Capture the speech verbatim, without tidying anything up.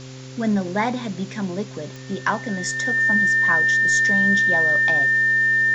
When the lead had become liquid, the alchemist took from his pouch the strange yellow egg.